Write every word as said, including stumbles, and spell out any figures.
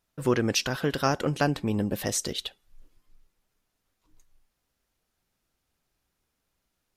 wurde mit Stacheldraht und Landminen befestigt.